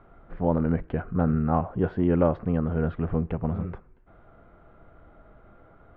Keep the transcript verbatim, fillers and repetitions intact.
förvånar mig mycket. Men ja, jag ser ju lösningen hur den skulle funka på något mm. sätt.